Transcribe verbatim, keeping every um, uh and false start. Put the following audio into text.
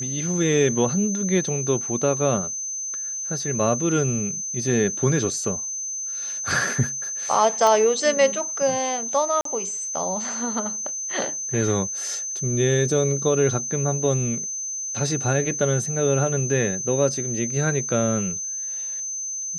이후에 뭐 한두 개 정도 보다가 사실 마블은 이제 보내줬어. 맞아. 요즘에 조금 떠나고 있어. 그래서 좀 예전 거를 가끔 한번 다시 봐야겠다는 생각을 하는데 너가 지금 얘기하니까